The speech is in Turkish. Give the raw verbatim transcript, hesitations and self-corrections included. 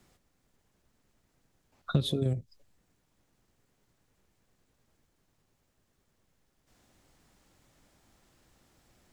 Katılıyorum.